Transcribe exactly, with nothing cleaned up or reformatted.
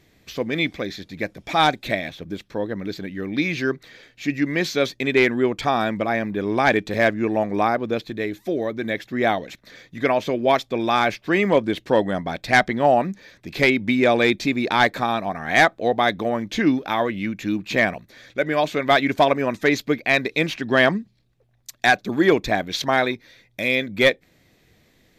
so many places to get the podcast of this program and listen at your leisure should you miss us any day in real time, but I am delighted to have you along live with us today for the next three hours. You can also watch the live stream of this program by tapping on the K B L A T V icon on our app or by going to our YouTube channel. Let me also invite you to follow me on Facebook and Instagram at The Real Tavis Smiley and get